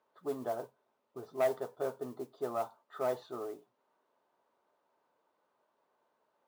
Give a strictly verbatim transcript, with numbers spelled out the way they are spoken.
window with later perpendicular tracery.